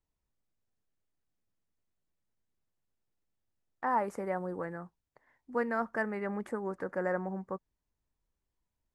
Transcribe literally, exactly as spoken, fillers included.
Ay, sería muy bueno. Bueno, Oscar, me dio mucho gusto que habláramos un poco.